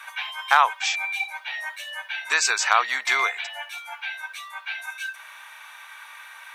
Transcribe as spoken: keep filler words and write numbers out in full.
Ouch. This is how you do it.